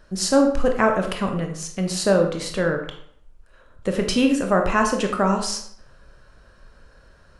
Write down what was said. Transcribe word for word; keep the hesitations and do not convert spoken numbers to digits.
so put out of countenance and so disturbed. The fatigues of our passage across